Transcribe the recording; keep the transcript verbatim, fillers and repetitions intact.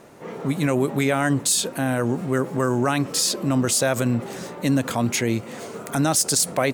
We, you know, we aren't, uh, we're, we're ranked number seven in the country, and that's despite